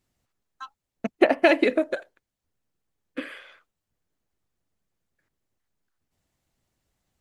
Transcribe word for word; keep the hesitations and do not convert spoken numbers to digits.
ايوه.